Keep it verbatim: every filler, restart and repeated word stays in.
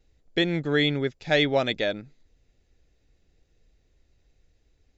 Been green with K one again.